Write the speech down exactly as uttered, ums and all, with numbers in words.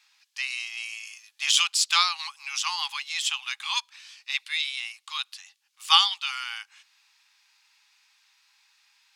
des, des auditeurs nous ont envoyé sur le groupe. Et puis, écoute, vendre un...